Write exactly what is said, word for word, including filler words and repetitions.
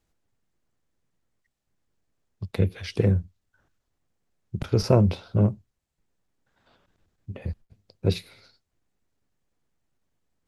Okay, verstehe. Interessant. Ja. Nee. Ich